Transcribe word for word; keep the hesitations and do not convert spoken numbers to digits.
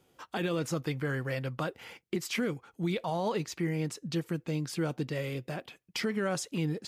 I know that's something very random, but it's true. We all experience different things throughout the day that trigger us in